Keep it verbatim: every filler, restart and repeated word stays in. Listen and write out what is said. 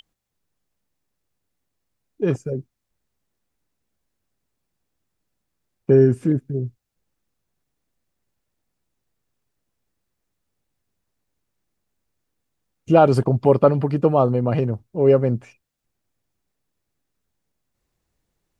Exacto. Sí, sí, sí. Claro, se comportan un poquito más, me imagino, obviamente.